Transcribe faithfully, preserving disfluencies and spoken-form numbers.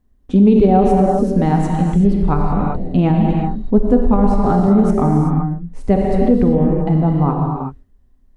Jimmie Dale slipped his mask into his pocket and, with the parcel under his arm, stepped to the door and unlocked.